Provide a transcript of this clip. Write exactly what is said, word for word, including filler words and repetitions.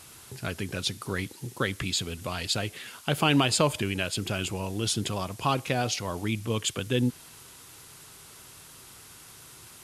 I think that's a great, great piece of advice. I, I find myself doing that sometimes while I listen to a lot of podcasts or read books, but then